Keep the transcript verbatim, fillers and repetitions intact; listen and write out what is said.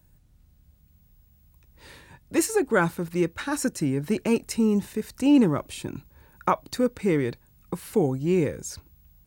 This is a graph of the opacity of the eighteen fifteen eruption, up to a period of four years.